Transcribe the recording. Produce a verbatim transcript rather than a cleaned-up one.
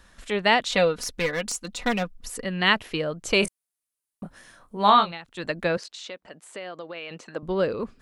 After that show of spirits, the turnips in that field tasted long after the ghost ship had sailed away into the blue.